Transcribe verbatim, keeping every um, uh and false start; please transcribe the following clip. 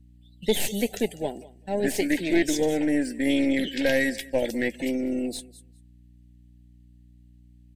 This liquid one, how is it used? This liquid one is being utilized for making